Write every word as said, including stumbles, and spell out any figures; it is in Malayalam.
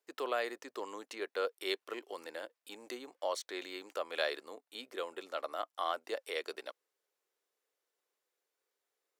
ആയിരത്തി തൊള്ളായിരത്തി തൊണ്ണൂറ്റിയെട്ട് ഏപ്രിൽ ഒന്നിന് ഇന്ത്യയും ഓസ്ട്രേലിയയും തമ്മിലായിരുന്നു ഈ ഗ്രൗണ്ടിൽ നടന്ന ആദ്യ ഏകദിനം.